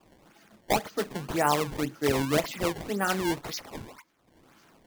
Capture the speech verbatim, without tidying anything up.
Experts of geology agree yesterday tsunami was discovered.